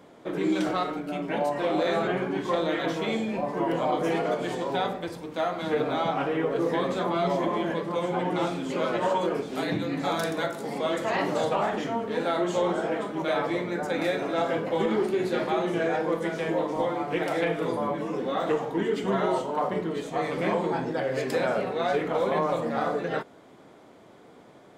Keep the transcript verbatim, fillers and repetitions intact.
מתאים לך קיבוץ גלויי של אנשים המחזיק במשותף בזכותם העליונה בכל דבר שביכולתו מכאן שהרשות העליונה אינה כפופה לשלטון אלא הכל חייבים לציין לנו כל דבר זה וכל התנגד לו במפורש ושאיננו בדרך כלל כל התפרקה